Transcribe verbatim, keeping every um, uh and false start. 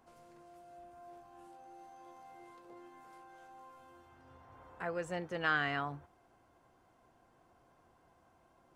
I was in denial.